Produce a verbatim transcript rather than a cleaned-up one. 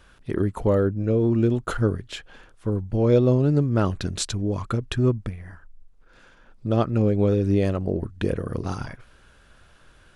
It required no little courage for a boy alone in the mountains to walk up to a bear, not knowing whether the animal were dead or alive.